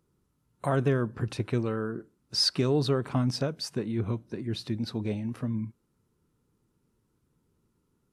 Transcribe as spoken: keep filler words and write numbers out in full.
Are there particular skills or concepts that you hope that your students will gain from